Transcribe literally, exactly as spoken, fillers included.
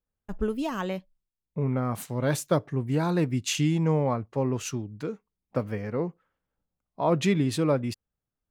La pluviale. Una foresta pluviale vicino al Polo Sud? Davvero? Oggi l'isola di